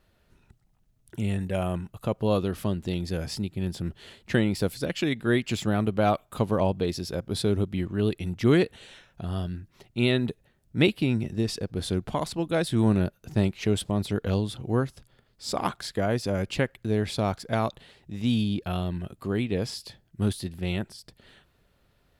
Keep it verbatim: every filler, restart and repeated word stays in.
and um, a couple other fun things, uh, sneaking in some training stuff. It's actually a great, just roundabout, cover all bases episode. Hope you really enjoy it. Um, and making this episode possible, guys, we want to thank show sponsor Ellsworth Socks, guys. Uh, check their socks out. The um, greatest, most advanced